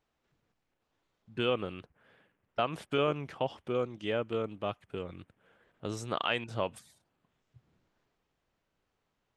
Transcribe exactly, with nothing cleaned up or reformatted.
Birnen. Dampfbirnen, Kochbirnen, Gärbirnen, Backbirnen. Das ist ein Eintopf.